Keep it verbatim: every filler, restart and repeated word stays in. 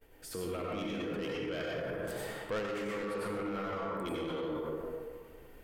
So la vida take it back. Bernie Sanders coming out, you know.